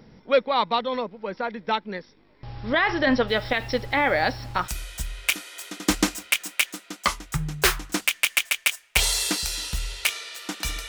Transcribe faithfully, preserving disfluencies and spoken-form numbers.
We go abandon our people inside the darkness. Residents of the affected areas are